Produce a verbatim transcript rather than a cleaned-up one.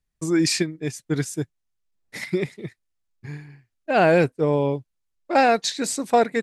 işin esprisi. Ya evet o. Ben açıkçası fark